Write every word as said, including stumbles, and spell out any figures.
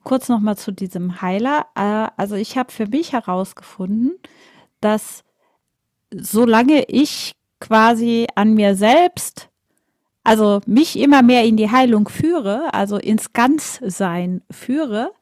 kurz noch mal zu diesem Heiler. Äh, also ich habe für mich herausgefunden, dass solange ich quasi an mir selbst, also mich immer mehr in die Heilung führe, also ins Ganzsein führe,